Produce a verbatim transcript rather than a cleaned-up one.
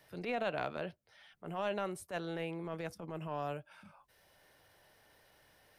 funderar över. Man har en anställning, man vet vad man har.